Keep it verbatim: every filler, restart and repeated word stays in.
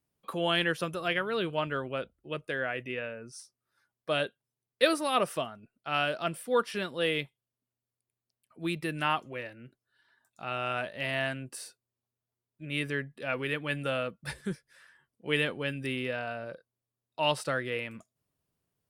coin or something. Like, I really wonder what, what their idea is, but it was a lot of fun. Uh, unfortunately, we did not win. Uh, and neither, uh, we didn't win the, we didn't win the, uh, All-Star game.